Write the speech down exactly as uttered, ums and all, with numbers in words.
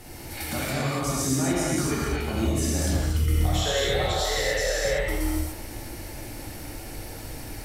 This amazing clip on the internet. I'll show you.